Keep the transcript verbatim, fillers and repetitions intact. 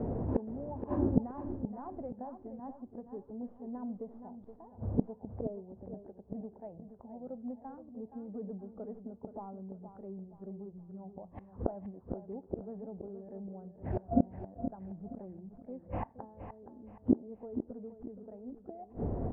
Тому нас надрі газ для нас не працює, тому що нам дешевше закуповувати, наприклад, від українського виробника, який видобув корисну копалину в Україні, зробив з нього певний продукт, і ви зробили ремонт саме з українських якоїсь продукції з української,